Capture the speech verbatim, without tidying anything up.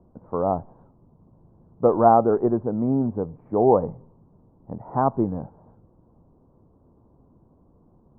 for us, but rather it is a means of joy and happiness.